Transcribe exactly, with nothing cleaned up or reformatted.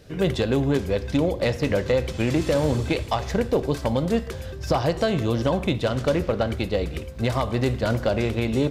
में जले हुए व्यक्तियों, एसिड अटैक पीड़ित एवं उनके आश्रितों को संबंधित सहायता योजनाओं की जानकारी प्रदान की जाएगी। यहाँ विधिक जानकारी के लिए